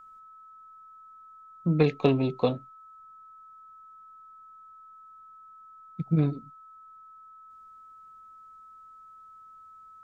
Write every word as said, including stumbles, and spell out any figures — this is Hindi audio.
बिल्कुल बिल्कुल। हम्म।